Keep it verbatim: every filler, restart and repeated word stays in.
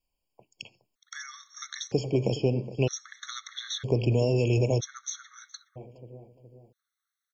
Esta explicación no explica la progresión continuada del hidrógeno observada.